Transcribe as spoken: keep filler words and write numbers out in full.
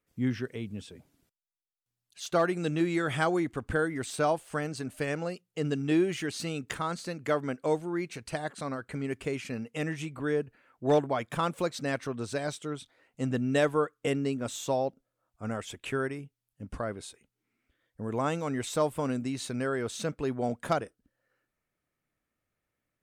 use your agency. Starting the new year, how will you prepare yourself, friends, and family? In the news, you're seeing constant government overreach, attacks on our communication and energy grid, worldwide conflicts, natural disasters, and the never-ending assault on our security and privacy. And relying on your cell phone in these scenarios simply won't cut it.